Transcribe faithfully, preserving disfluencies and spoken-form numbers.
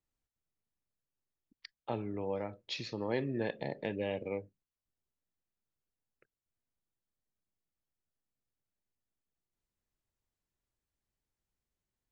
Allora, ci sono N, E ed R.